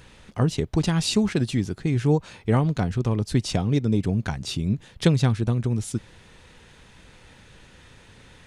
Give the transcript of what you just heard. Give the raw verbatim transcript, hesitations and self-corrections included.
而且不加修饰的句子，可以说也让我们感受到了最强烈的那种感情，正像是当中的四